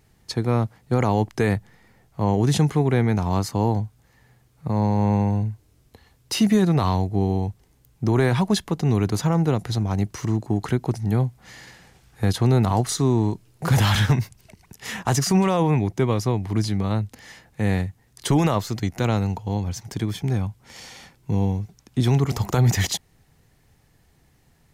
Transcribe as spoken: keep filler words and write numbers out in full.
제가 열아홉 대 어, 오디션 프로그램에 나와서 어, 티비에도 나오고 노래 하고 싶었던 노래도 사람들 앞에서 많이 부르고 그랬거든요. 네, 저는 아홉 수가 나름 아직 스물아홉은 못 돼봐서 모르지만 네, 좋은 아홉 수도 있다라는 거 말씀드리고 싶네요. 뭐 이 정도로 덕담이 될지